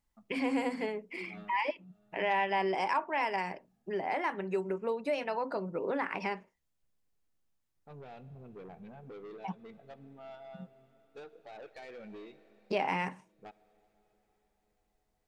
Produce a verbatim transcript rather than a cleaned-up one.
À, Đấy, là, là lễ ốc ra là lễ là mình dùng được luôn chứ em đâu có cần rửa lại ha. không cần không cần rửa lại nữa, bởi vì là mình đã ngâm uh, nước và ớt cay rồi còn gì. Dạ. Và